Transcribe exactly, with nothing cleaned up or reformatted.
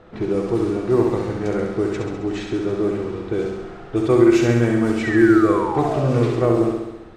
Da poduzmemo bilo kakve mjere koje će omogućiti da dođemo do, te, do tog rješenja, imajući u vidu da je potpuno neopravdan